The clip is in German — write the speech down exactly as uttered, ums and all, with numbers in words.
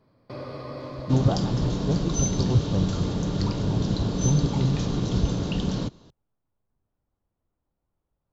Nova acht, plötzliches Bewusstsein. Konzentration beginnt.